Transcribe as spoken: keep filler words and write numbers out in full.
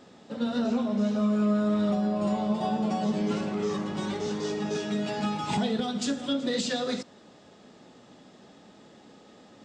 Hayran çıktım beşe